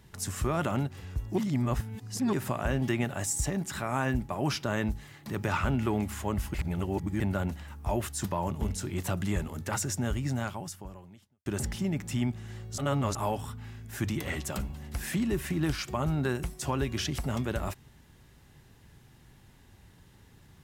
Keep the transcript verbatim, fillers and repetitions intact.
zu fördern und ihn vor allen Dingen als zentralen Baustein der Behandlung von Kindern aufzubauen und zu etablieren. Und das ist eine riesen Herausforderung, nicht nur für das Klinikteam, sondern auch für die Eltern. Viele, viele spannende, tolle Geschichten haben wir da erfahren.